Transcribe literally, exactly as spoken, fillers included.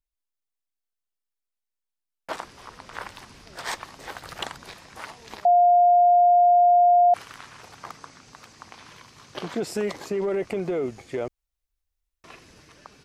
Just see see what it can do, Jim.